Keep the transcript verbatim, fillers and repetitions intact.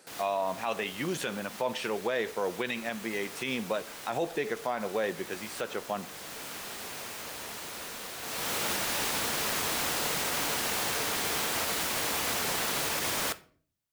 um, how they use him in a functional way for a winning N B A team. But I hope they could find a way because he's such a fun